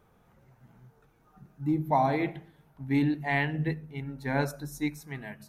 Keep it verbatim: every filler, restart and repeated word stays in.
The fight will end in just six minutes.